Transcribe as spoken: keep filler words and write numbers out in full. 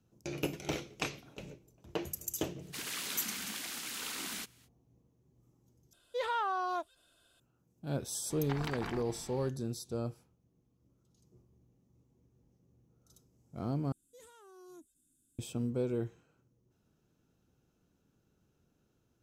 Yeah. That's sweet. These are like little swords and stuff. Come on. Yeah. Some better.